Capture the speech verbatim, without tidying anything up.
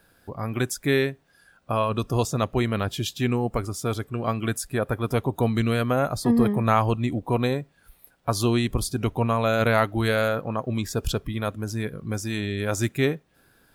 anglicky, do toho se napojíme na češtinu, pak zase řeknu anglicky a takhle to jako kombinujeme a jsou mm-hmm. to jako náhodný úkony a Zoe prostě dokonale reaguje, ona umí se přepínat mezi, mezi jazyky